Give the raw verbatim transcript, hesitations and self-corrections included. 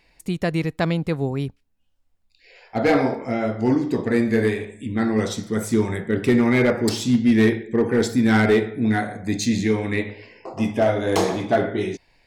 direttamente voi? Abbiamo eh, voluto prendere in mano la situazione perché non era possibile procrastinare una decisione di tal, di tal peso.